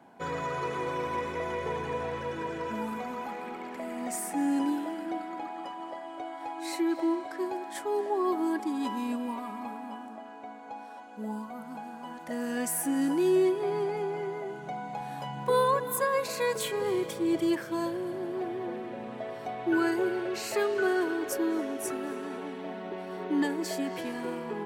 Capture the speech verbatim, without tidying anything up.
为什么总在那些飘